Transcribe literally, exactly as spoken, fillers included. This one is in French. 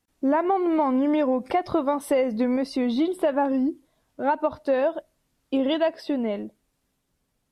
L'amendement numéro quatre-vingt-seize de Monsieur Gilles Savary, rapporteur, est rédactionnel.